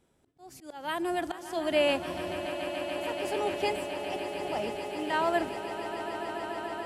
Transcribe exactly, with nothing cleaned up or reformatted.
Ciudadano, ¿verdad? Sobre cosas que son urgencias, un lado, ¿verdad?